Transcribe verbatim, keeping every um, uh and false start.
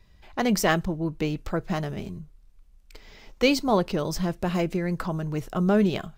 An example would be propanamine. These molecules have behaviour in common with ammonia,